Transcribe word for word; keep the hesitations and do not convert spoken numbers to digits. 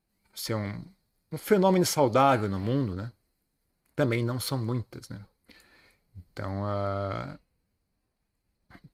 ser um, um fenômeno saudável no mundo, né? Também não são muitas, né? Então, uh,